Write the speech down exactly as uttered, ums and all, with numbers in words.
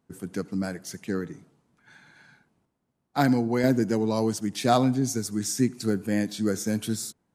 for diplomatic security. I'm aware that there will always be challenges as we seek to advance U S interests